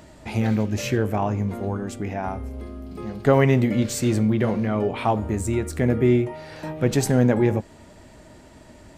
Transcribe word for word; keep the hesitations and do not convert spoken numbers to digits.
handle the sheer volume of orders we have. You know, going into each season, we don't know how busy it's going to be, but just knowing that we have a